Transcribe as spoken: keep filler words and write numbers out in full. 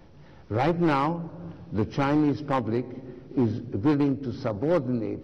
Right now, the Chinese public is willing to subordinate